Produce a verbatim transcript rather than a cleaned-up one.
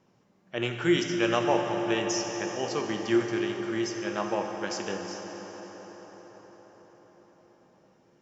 An increase to the number of complaints can also be due to the increase in the number of residents.